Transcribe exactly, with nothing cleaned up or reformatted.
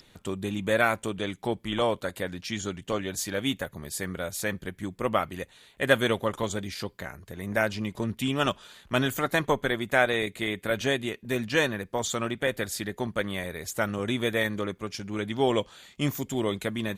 deliberato del copilota che ha deciso di togliersi la vita, come sembra sempre più probabile, è davvero qualcosa di scioccante. Le indagini continuano, ma nel frattempo, per evitare che tragedie del genere possano ripetersi, le compagnie aeree stanno rivedendo le procedure di volo. In futuro in cabina